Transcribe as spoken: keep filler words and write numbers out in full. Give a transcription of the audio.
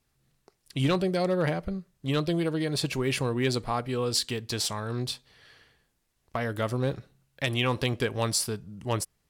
You don't think that would ever happen? You don't think we'd ever get in a situation where we as a populace get disarmed by our government? And you don't think that once the once